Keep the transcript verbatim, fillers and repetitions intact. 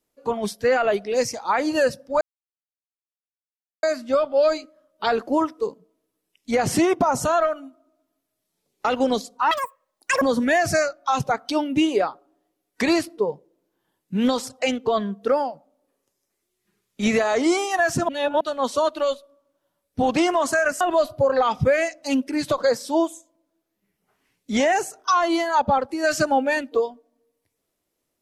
con usted a la iglesia. Ahí después yo voy al culto. Y así pasaron algunos años, algunos meses, hasta que un día Cristo nos encontró. Y de ahí en ese momento nosotros pudimos ser salvos por la fe en Cristo Jesús. Y es ahí a partir de ese momento